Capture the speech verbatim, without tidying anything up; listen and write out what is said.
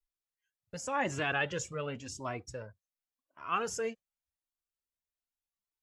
Besides that, I just really just like to honestly